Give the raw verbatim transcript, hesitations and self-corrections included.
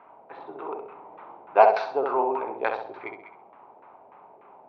is to do it. That's the role and justification